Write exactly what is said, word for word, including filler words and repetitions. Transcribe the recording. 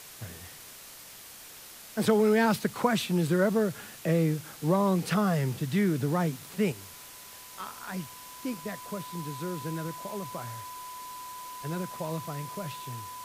And so when we ask the question, is there ever a wrong time to do the right thing? I think that question deserves another qualifier, another qualifying question.